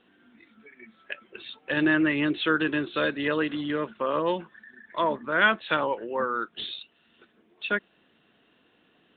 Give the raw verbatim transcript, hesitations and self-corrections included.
and then they insert it inside the L E D U F O. Oh, that's how it works. Check